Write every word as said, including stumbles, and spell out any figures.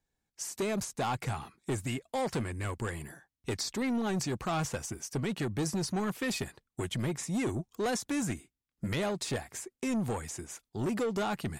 Stamps dot com is the ultimate no-brainer. It streamlines your processes to make your business more efficient, which makes you less busy. Mail checks, invoices, legal documents,